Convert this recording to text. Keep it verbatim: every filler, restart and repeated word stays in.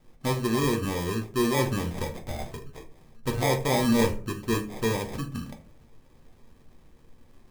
Of the railroad, however, there was no such passage. But how far north did Drake sail to?